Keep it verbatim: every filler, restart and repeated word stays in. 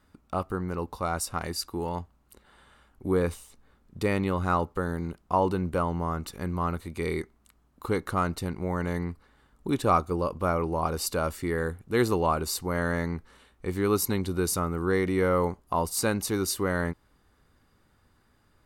upper middle class high school with Daniel Halpern, Alden Belmont, and Monica Gate. Quick content warning. We talk a lot about a lot of stuff here. There's a lot of swearing. If you're listening to this on the radio, I'll censor the swearing.